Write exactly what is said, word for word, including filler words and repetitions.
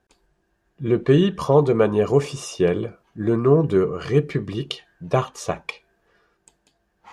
Le pays prend de manière officielle le nom de République d'Artsakh.